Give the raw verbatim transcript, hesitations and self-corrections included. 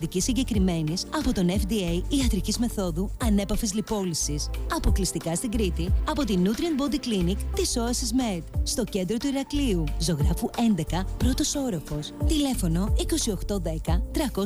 συγκεκριμένης από τον Εφ ντι έι ιατρικής μεθόδου ανέπαφης λιπόλυσης. Αποκλειστικά στην Κρήτη από την Nutrient Body Clinic της Oasis Med. Στο κέντρο του Ηρακλείου, Ζωγράφου έντεκα, πρώτος όροφος. Τηλέφωνο είκοσι οκτώ δέκα τριακόσια